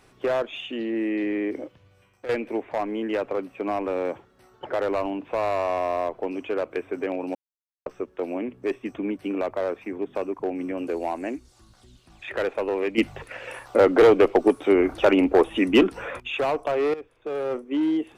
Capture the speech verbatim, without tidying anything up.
chiar și pentru familia tradițională care l-a anunțat conducerea P S D în urmă săptămâni, vestitul meeting la care ar fi vrut să aducă un milion de oameni și care s-a dovedit uh, greu de făcut, chiar imposibil. Și alta e să vii